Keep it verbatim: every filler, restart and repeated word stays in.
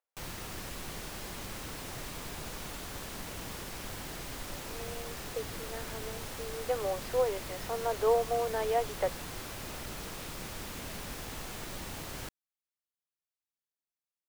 素敵な話。でもすごいですね、そんな獰猛なヤギたち